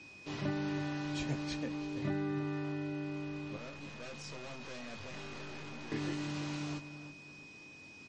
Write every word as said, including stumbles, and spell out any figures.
Well, that's the one thing I think.